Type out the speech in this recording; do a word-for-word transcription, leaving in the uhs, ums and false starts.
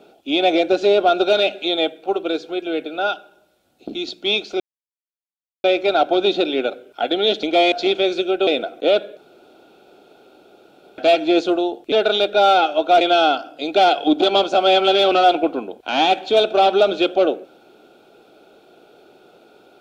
ఈయనకి ఎంతసేపు అందుకనే ఈయన ఎప్పుడు ప్రెస్ మీట్లు పెట్టినా he speaks like an opposition leader. Administration ఇంకా చీఫ్ ఎగ్జిక్యూటివ్ అయినా అటాక్ చేసుడు లీడర్ లెక్క ఒక ఆయన ఇంకా ఉద్యమం సమయంలోనే ఉన్నాడు అనుకుంటుండు. యాక్చువల్ ప్రాబ్లమ్స్ చెప్పడు.